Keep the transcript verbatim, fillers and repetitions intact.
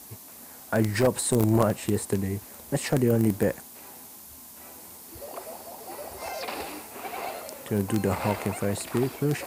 I dropped so much yesterday. Let's try the only bet. Gonna do the Hawk and Fire Spirit push.